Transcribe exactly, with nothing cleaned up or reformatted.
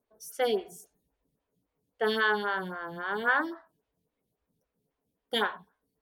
seis. Tá. Tá.